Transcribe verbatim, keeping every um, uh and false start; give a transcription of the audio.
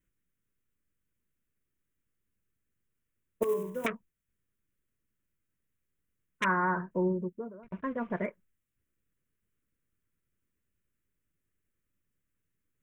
Ừ, đúng rồi. À, ừ, đúng rồi, đó là khác nhau thật đấy.